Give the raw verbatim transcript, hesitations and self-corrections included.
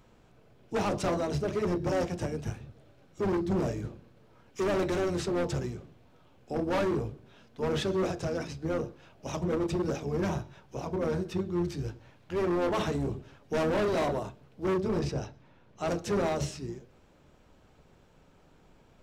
waxaad saadaalaysa dalka inay balaaya ka taagan tahay inuu duwaayo ilaa la garanayso loo taliyo oo waayo doorashadu waxa taagan xisbiyada waxa ku dhawaatay madaxweynaha waxa ku dhawaatay guurtida qeyb loo hayo waa loo yaabaa way dulaysaa aragtidaasi